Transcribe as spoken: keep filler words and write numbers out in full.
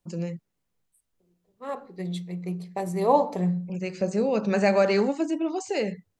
né? Rápido, a gente vai ter que fazer outra? Vou ter que fazer outro, mas agora eu vou fazer pra você.